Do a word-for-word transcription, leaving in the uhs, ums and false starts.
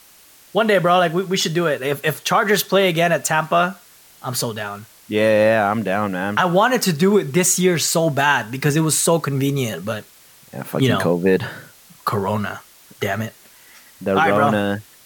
One day, bro. Like we, we should do it. If if Chargers play again at Tampa, I'm so down. Yeah, yeah, I'm down, man. I wanted to do it this year so bad because it was so convenient, but yeah, fucking you know, COVID, Corona, damn it. The All Rona. Right,